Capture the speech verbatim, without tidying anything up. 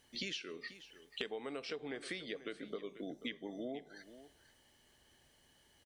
διοικήσεως και επομένως έχουν φύγει από το επίπεδο του Υπουργού